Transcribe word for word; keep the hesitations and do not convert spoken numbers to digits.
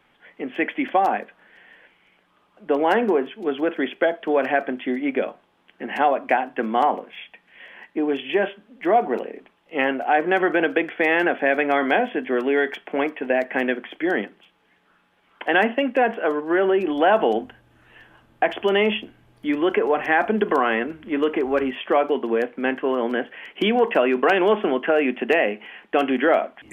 in sixty-five. The language was with respect to what happened to your ego and how it got demolished. It was just drug-related. And I've never been a big fan of having our message or lyrics point to that kind of experience. And I think that's a really leveled explanation. You look at what happened to Brian, you look at what he struggled with, mental illness. He will tell you, Brian Wilson will tell you today, don't do drugs.